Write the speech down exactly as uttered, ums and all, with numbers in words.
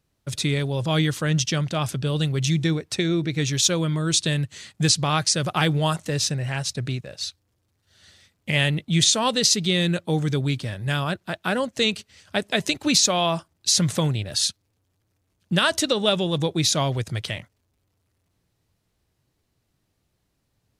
of to you, well, if all your friends jumped off a building, would you do it too? Because you're so immersed in this box of, I want this and it has to be this. And you saw this again over the weekend. Now, I, I don't think, I, I think we saw some phoniness, not to the level of what we saw with McCain.